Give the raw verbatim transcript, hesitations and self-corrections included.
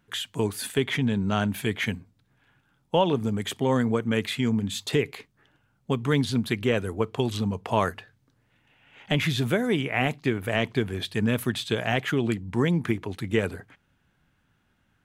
both fiction and nonfiction, all of them exploring what makes humans tick, what brings them together, what pulls them apart. And she's a very active activist in efforts to actually bring people together.